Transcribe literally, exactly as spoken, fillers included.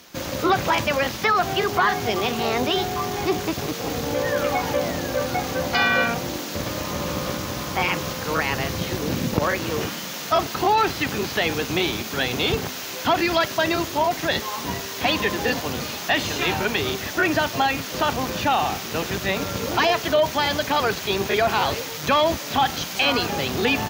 Looked like there were still a few bugs in it, Handy. That's gratitude for you. Of course you can stay with me, Brainy. How do you like my new portrait? Painted this one especially for me. Brings out my subtle charm, don't you think? I have to go plan the color scheme for your house. Don't touch anything. Leave